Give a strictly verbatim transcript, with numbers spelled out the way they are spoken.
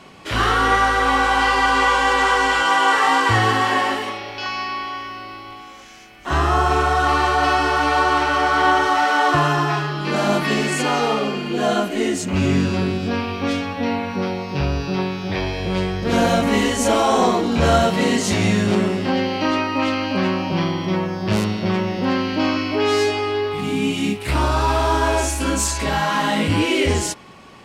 Because the sky is